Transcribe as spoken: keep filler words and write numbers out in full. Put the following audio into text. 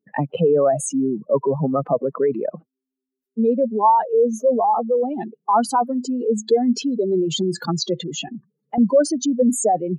at K O S U Oklahoma Public Radio. Native law is the law of the land. Our sovereignty is guaranteed in the nation's constitution. And Gorsuch even said in